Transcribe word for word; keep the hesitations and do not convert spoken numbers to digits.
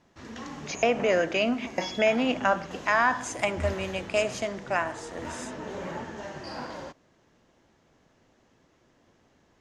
J Building has many of the arts and communication classes.